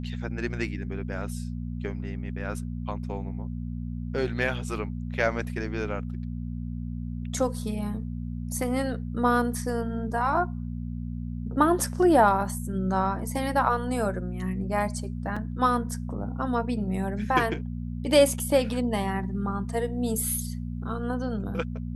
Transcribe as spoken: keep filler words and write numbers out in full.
Kefenlerimi de giydim, böyle beyaz gömleğimi, beyaz pantolonumu. Ölmeye hazırım. Kıyamet gelebilir artık. Çok iyi. Senin mantığında mantıklı ya aslında. Seni de anlıyorum yani gerçekten. Mantıklı ama bilmiyorum. Ben bir de eski sevgilimle yerdim mantarı, mis. Anladın mı?